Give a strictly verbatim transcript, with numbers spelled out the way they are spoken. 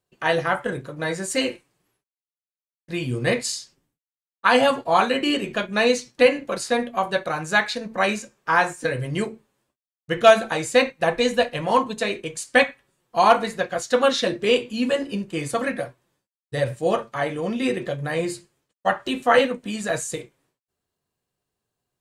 I'll have to recognize a sale. Three units. I have already recognized ten percent of the transaction price as revenue because I said that is the amount which I expect or which the customer shall pay even in case of return. Therefore, I'll only recognize forty-five rupees as sale.